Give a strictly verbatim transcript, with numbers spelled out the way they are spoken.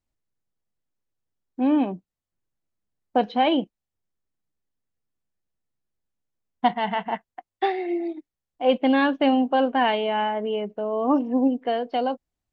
हम्म। परछाई। इतना सिंपल था यार ये तो। कर चलो।